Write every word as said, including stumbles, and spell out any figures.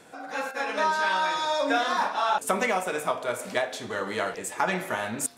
The cinnamon challenge. Thumbs up. Something else that has helped us get to where we are is having friends